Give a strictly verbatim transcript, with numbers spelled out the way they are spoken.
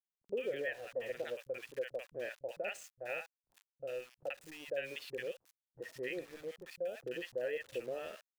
Oder ja, was man nicht gedacht hat, naja, auch das, ja, äh, hat sie dann nicht genutzt. Deswegen benutze ich das, natürlich, weil jetzt immer